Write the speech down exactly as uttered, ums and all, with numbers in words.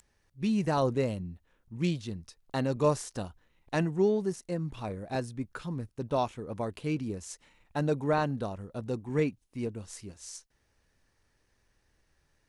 Be thou then regent and Augusta, and rule this empire as becometh the daughter of Arcadius, and the granddaughter of the great Theodosius.